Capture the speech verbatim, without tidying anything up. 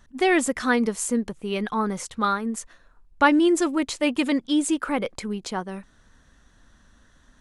There is a kind of sympathy in honest minds, by means of which they give an easy credit to each other.